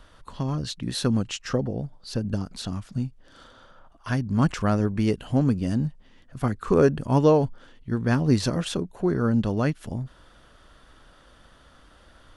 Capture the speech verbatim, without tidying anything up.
caused you so much trouble," said Dot softly. "I'd much rather be at home again, if I could, although your valleys are so queer and delightful."